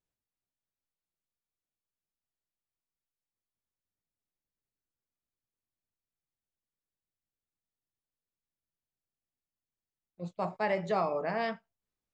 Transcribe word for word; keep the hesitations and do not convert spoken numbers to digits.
Lo sto a fare già ora, eh?